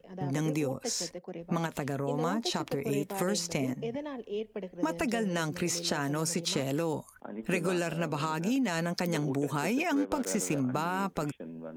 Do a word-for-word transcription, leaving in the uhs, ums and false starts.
ng Diyos. Mga taga-Roma, chapter eight, verse ten. Matagal ng Kristiyano si Chelo. Regular na bahagi na ng kanyang buhay ang pagsisimba, pag